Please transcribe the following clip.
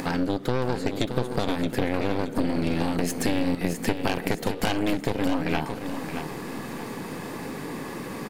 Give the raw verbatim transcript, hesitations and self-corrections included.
equipando todos los equipos para entregarle a la comunidad este, este parque totalmente remodelado.